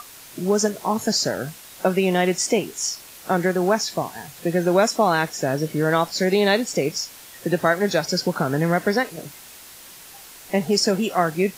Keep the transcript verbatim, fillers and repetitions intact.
was an officer of the United States under the Westfall Act, because the Westfall Act says if you're an officer of the United States, the Department of Justice will come in and represent you. And he, so he argued